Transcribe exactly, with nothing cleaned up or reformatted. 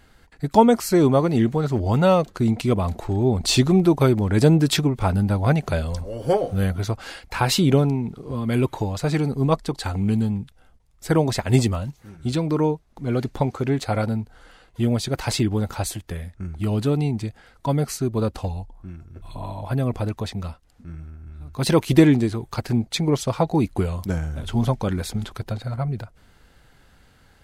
껌엑스의 음악은 일본에서 워낙 그 인기가 많고 지금도 거의 뭐 레전드 취급을 받는다고 하니까요. 오호. 네, 그래서 다시 이런 어, 멜로코어, 사실은 음악적 장르는 새로운 것이 아니지만 음. 이 정도로 멜로디 펑크를 잘하는 이용원 씨가 다시 일본에 갔을 때 음. 여전히 이제 껌엑스보다 더 음. 어, 환영을 받을 것인가 음. 것이라고 기대를 이제 같은 친구로서 하고 있고요. 네. 네, 좋은 성과를 냈으면 좋겠다는 생각을 합니다.